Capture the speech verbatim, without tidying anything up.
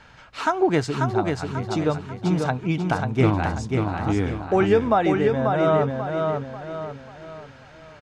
한국에서 한국에서 지금 임상 일 단계 단계 올 연말이 되면